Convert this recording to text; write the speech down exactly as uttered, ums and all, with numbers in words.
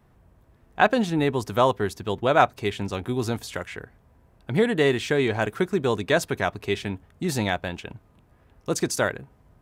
App Engine enables developers to build web applications on Google's infrastructure. I'm here today to show you how to quickly build a guestbook application using App Engine. Let's get started.